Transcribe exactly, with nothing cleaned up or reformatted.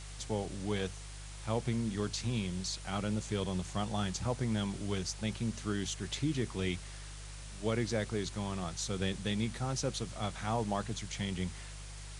with helping your teams out in the field on the front lines, helping them with thinking through strategically what exactly is going on. So they, they need concepts of, of how markets are changing,